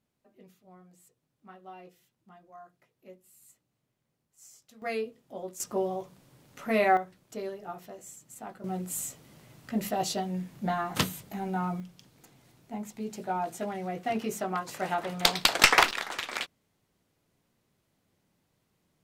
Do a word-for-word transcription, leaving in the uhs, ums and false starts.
It informs my life, my work. It's straight old school prayer, daily office, sacraments, confession, mass, and um, thanks be to God. So anyway, thank you so much for having me.